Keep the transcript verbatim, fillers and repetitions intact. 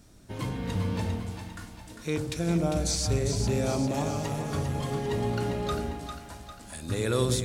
Eterna sede amar, anhelos